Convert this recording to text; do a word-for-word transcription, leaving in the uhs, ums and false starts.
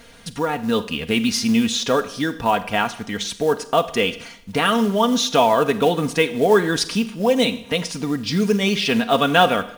It's Brad Milkey of A B C News Start Here podcast with your sports update. Down one star, the Golden State Warriors keep winning thanks to the rejuvenation of another